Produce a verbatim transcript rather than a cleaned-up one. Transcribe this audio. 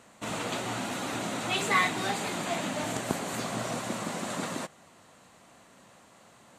May sado, siyempre.